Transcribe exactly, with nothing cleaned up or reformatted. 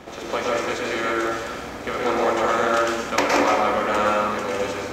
Just point my fist here, give it one more turn, don't let the laptop go down.